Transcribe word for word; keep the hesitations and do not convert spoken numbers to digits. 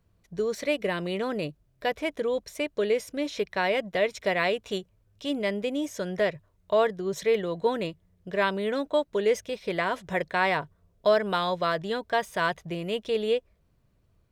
दूसरे ग्रामीणों ने, कथित रूप से पुलिस में शिकायत दर्ज कराई थी, कि नंदिनी सुंदर, और दूसरे लोगों ने, ग्रामीणों को पुलिस के खिलाफ भड़काया, और माओवादियों का साथ देने के लिए